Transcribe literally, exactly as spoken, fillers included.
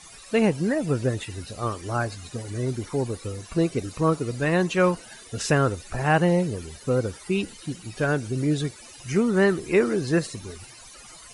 They had never ventured into Aunt Liza's domain before, but the plinkety-plunk of the banjo, the sound of padding, and the thud of feet keeping time to the music drew them irresistibly.